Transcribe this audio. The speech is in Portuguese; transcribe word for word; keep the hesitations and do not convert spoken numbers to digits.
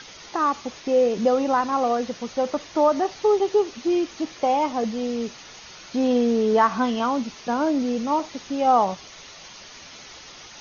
Tá, porque de eu ir lá na loja, porque eu tô toda suja de, de, de terra, de, de arranhão, de sangue. Nossa, aqui, ó.